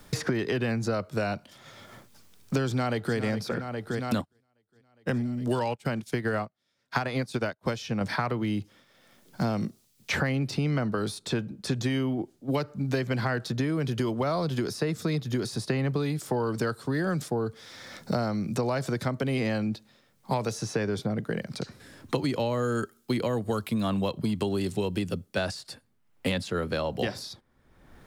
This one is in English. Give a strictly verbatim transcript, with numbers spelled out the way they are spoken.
Basically, it ends up that there's not a great not answer. A, not a great, not no. And we're all trying to figure out how to answer that question of how do we um, train team members to to do what they've been hired to do and to do it well and to do it safely and to do it sustainably for their career and for um, the life of the company. And all this to say there's not a great answer. But we are we are working on what we believe will be the best answer available. Yes.